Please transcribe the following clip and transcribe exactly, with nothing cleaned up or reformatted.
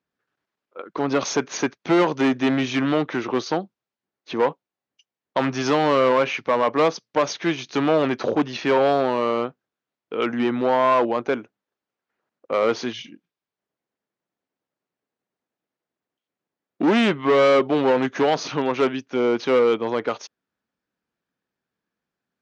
Heu, comment dire? Cette cette peur des des musulmans que je ressens, tu vois? En me disant, heu: «Ouais, je suis pas à ma place» parce que justement on est trop différents, heu heu, lui et moi ou untel. Heu, c'est ju Oui, bah, bon, bah, en l'occurrence, moi j'habite, heu, tu vois, dans un quartier